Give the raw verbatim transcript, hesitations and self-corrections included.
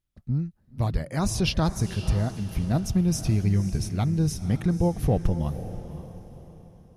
war der erste Staatssekretär im Finanzministerium des Landes Mecklenburg-Vorpommern.